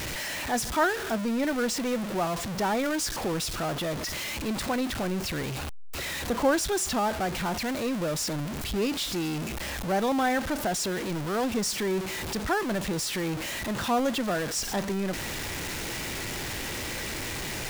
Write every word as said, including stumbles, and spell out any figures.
as part of the University of Guelph Diarist Course Project in twenty twenty-three. The course was taught by Catherine A. Wilson, P H D, Redelmeyer Professor in Rural History, Department of History, and College of Arts at the University.